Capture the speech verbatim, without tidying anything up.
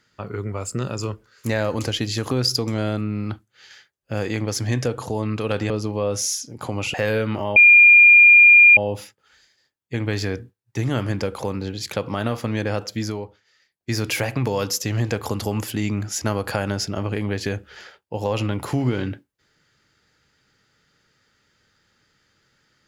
irgendwas, ne? Also ja, unterschiedliche Rüstungen, äh, irgendwas im Hintergrund oder die haben sowas, ein komischer Helm auf, auf irgendwelche Dinge im Hintergrund. Ich glaube, meiner von mir, der hat wie so wie so Dragon Balls, die im Hintergrund rumfliegen. Das sind aber keine, es sind einfach irgendwelche orangenen Kugeln.